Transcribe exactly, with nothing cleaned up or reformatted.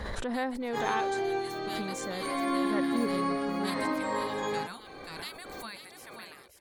Fleur kneeled out, the king said, without even looking round.